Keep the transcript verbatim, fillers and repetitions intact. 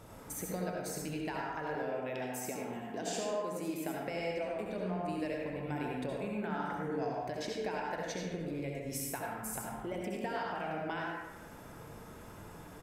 seconda possibilità alla loro relazione. Lasciò così San Pedro e tornò a vivere con il marito in una roulotte a circa trecento miglia di distanza. Le attività paranormali